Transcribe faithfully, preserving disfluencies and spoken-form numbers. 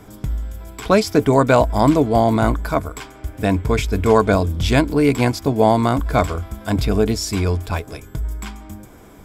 Place the doorbell on the wall mount cover, then push the doorbell gently against the wall mount cover until it is sealed tightly.